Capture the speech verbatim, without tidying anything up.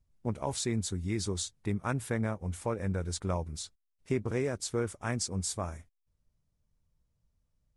Und Aufsehen zu Jesus, dem Anfänger und Vollender des Glaubens. Hebräer zwölf, eins und zwei.